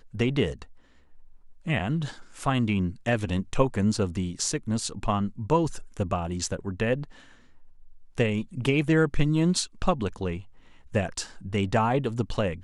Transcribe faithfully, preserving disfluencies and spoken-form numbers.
They did, and, finding evident tokens of the sickness upon both the bodies that were dead, they gave their opinions publicly that they died of the plague.